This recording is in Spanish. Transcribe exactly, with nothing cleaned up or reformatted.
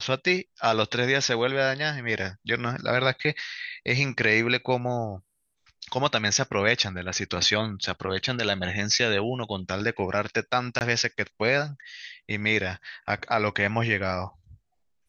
pasó a ti, a los tres días se vuelve a dañar y mira, yo no, la verdad es que es increíble cómo, cómo también se aprovechan de la situación, se aprovechan de la emergencia de uno con tal de cobrarte tantas veces que puedan y mira, a, a lo que hemos llegado.